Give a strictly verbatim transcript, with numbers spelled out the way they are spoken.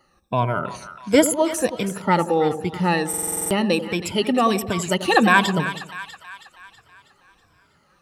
on Earth. This looks incredible because, again, they, they take him to all these places. I can't imagine them.